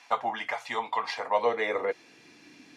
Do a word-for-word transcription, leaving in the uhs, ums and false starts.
La publicación conservadora y